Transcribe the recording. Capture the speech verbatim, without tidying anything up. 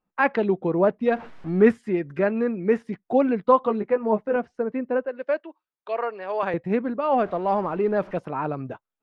اكلوا كرواتيا، ميسي اتجنن، ميسي كل الطاقه اللي كان موفرها في السنتين ثلاثه اللي فاتوا قرر ان هو هيتهبل بقى وهيطلعهم علينا في كاس العالم ده.